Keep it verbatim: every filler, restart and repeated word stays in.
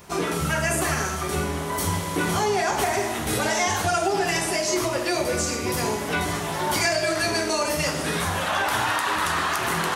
How'd that sound? Oh yeah, okay. When a, when a woman asks say she want to do it with you, you know, you gotta do a little bit more than this.